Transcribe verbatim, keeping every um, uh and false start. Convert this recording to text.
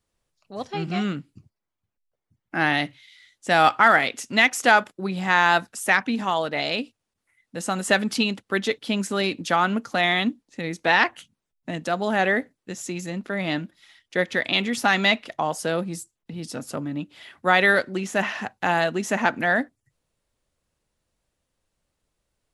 We'll take mm-hmm. it. Uh, so, all right. Next up, we have Sappy Holiday. This on the seventeenth, Bridget Kingsley, John McLaren. So he's back. A doubleheader this season for him. Director Andrew Simek. Also, he's he's done so many. Writer Lisa uh, Lisa Hepner.